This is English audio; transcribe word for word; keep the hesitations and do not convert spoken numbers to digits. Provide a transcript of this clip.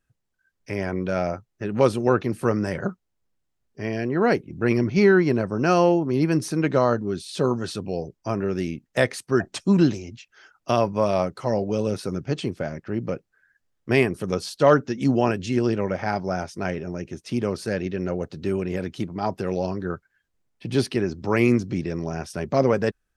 and uh, it wasn't working for him there. And you're right. You bring him here, you never know. I mean, even Syndergaard was serviceable under the expert tutelage of uh, Carl Willis and the pitching factory. But man, for the start that you wanted Giolito to have last night, and like as Tito said, he didn't know what to do and he had to keep him out there longer to just get his brains beat in last night. By the way, that